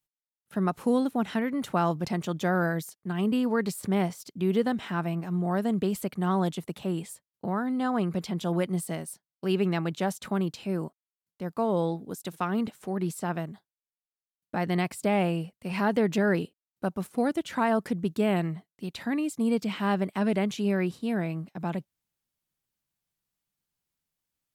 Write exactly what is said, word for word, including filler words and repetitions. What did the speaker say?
From a pool of one hundred twelve potential jurors, ninety were dismissed due to them having a more than basic knowledge of the case or knowing potential witnesses, leaving them with just twenty-two. Their goal was to find forty-seven. By the next day, they had their jury, but before the trial could begin, the attorneys needed to have an evidentiary hearing about a